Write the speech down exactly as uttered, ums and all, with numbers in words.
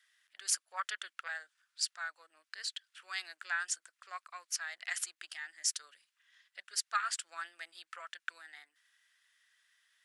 It was a quarter to twelve, Spargo noticed, throwing a glance at the clock outside as he began his story. It was past one when he brought it to an end.